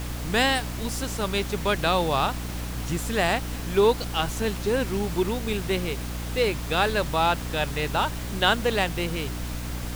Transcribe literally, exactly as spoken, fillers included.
में उस समें च बड्डा होआ जिसलै लोक असल च रूबरू मिलदे हे ते गल्ल-बात करने दा नंद लैंदे हे।